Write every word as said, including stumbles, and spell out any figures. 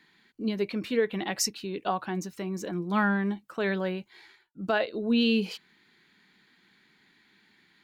You know, the computer can execute all kinds of things and learn clearly, but we